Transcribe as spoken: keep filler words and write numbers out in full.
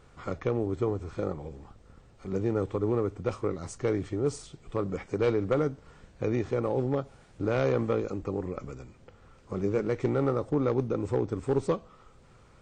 حاكموا بتهمة الخيانة العظمى. الذين يطالبون بالتدخل العسكري في مصر يطالب باحتلال البلد، هذه خيانة عظمى لا ينبغي أن تمر أبدا. ولذلك لكننا نقول لابد أن نفوت الفرصة